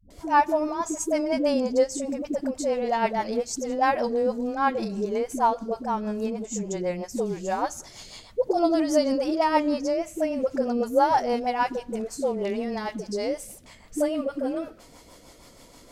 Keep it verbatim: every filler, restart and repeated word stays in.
Performans sistemine değineceğiz çünkü bir takım çevrelerden eleştiriler alıyor. Bunlarla ilgili Sağlık Bakanlığı'nın yeni düşüncelerini soracağız. Bu konular üzerinde ilerleyeceğiz. Sayın Bakanımıza merak ettiğimiz soruları yönelteceğiz. Sayın Bakanım,